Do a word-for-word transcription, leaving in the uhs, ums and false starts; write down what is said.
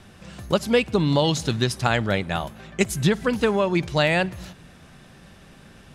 Let's make the most of this time right now. It's different than what we planned,